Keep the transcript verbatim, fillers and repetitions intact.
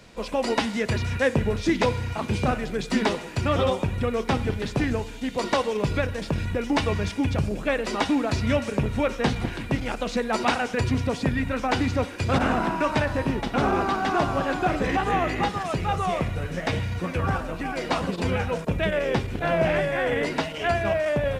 Como billetes en mi bolsillo, ajustado es mi estilo. No, no, yo no cambio mi estilo, ni por todos los verdes del mundo me escuchan mujeres maduras y hombres muy fuertes. Niñatos en la barra entre chustos y litros malditos. Ah, no crecen ni, ah, no pueden verme. ¡Vamos, vamos, vamos! Controlando mi ¡Ey, ey, ey!